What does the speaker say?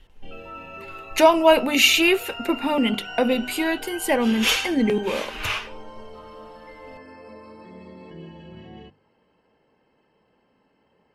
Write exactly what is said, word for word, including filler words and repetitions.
John White was chief proponent of a Puritan settlement in the New World.